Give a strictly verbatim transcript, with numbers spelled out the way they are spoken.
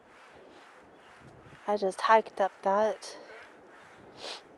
I just hiked up that.